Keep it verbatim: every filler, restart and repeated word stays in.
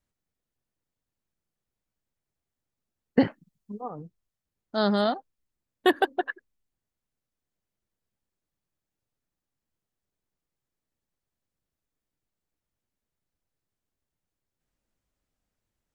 Bom. Aham.